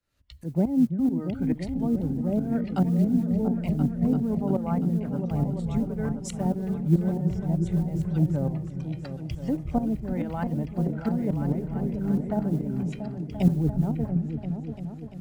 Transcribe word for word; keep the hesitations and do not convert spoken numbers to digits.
The Grand Tour could exploit a rare, unusual, and unfavorable alignment of the planets Jupiter, Saturn, Uranus, Neptune, and Pluto. This planetary alignment would occur in late nineteen seventies and would not have